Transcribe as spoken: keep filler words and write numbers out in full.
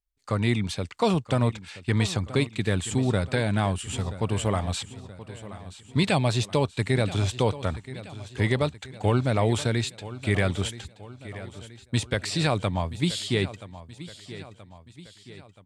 on ilmselt kasutanud ja mis on kõikidel suure tõenäosusega kodus olemas. Mida ma siis toote kirjeldusest ootan? Kõigepealt kolmelauselist kirjeldust, mis peaks sisaldama vihjeid